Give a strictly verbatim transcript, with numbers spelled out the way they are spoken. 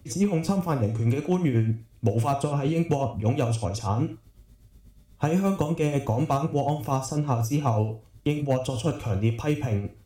指控侵犯人權嘅官員無法再喺英國擁有財產。喺香港嘅港版國安法生效之後，英國作出強烈批評，